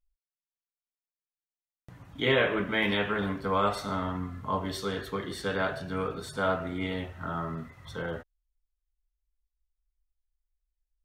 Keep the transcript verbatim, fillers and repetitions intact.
Yeah, it would mean everything to us. Um, obviously, it's what you set out to do at the start of the year. Um, so